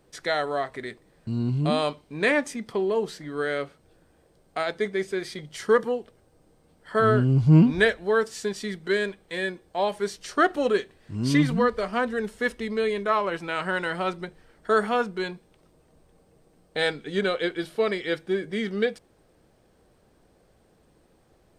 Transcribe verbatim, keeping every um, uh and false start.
skyrocketed. Mm-hmm. Um, Nancy Pelosi, Rev, I think they said she tripled her mm-hmm. net worth since she's been in office. Tripled it. Mm-hmm. She's worth one hundred fifty million dollars now, her and her husband. Her husband, and, you know, it, it's funny, if the, these mid